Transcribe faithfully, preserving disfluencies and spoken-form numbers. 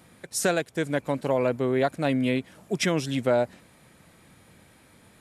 selektywne kontrole były jak najmniej uciążliwe